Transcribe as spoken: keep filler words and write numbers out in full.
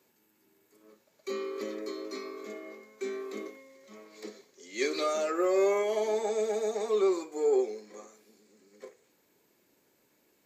You know I roll